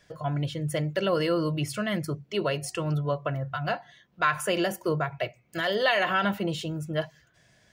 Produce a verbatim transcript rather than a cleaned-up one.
Combination சென்டரில் ஒரே ஒரு ரூபி ஸ்டோன் அண்ட் சுற்றி ஒயிட் ஸ்டோன்ஸ் ஒர்க் பண்ணியிருப்பாங்க. பேக் சைடில் ஸ்க்ரூ பேக் டைப். நல்ல அழகான ஃபினிஷிங்ஸுங்க.